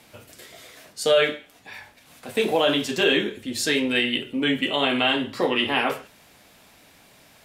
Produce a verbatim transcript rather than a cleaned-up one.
So I think what I need to do, if you've seen the movie Iron Man, you probably have,